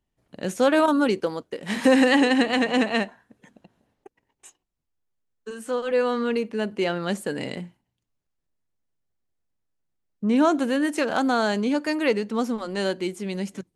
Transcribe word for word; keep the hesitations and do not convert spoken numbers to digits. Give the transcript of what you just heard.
それは無理と思って。それは無理ってなってやめましたね。日本と全然違う。あんなにひゃくえんぐらいで売ってますもんね。だって一味の一つ。